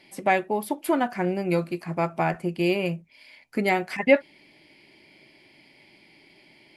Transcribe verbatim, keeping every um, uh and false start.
지 말고 속초나 강릉 여기 가 봐봐. 되게 그냥 가볍